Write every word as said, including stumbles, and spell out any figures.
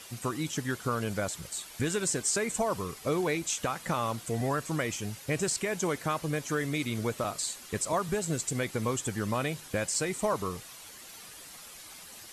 for each of your current investments. Visit us at safe harbor o h dot com for more information and to schedule a complimentary meeting with us. It's our business to make the most of your money. That's Safe Harbor.